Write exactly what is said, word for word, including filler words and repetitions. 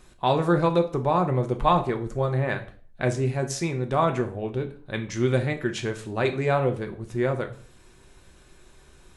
Oliver held up the bottom of the pocket with one hand, as he had seen the Dodger hold it, and drew the handkerchief lightly out of it with the other.